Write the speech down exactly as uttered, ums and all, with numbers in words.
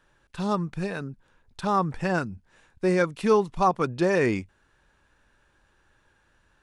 Tom Pen, Tom Pen, they have killed Papa Day."